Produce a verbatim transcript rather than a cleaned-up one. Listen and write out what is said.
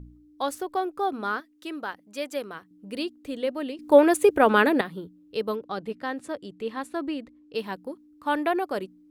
ଅଶୋକଙ୍କ ମାଆ କିମ୍ବା ଜେଜେମାଆ ଗ୍ରୀକ୍ ଥିଲେ ବୋଲି କୌଣସି ପ୍ରମାଣ ନାହିଁ ଏବଂ ଅଧିକାଂଶ ଇତିହାସବିଦ୍ ଏହାକୁ ଖଣ୍ଡନ କରି ।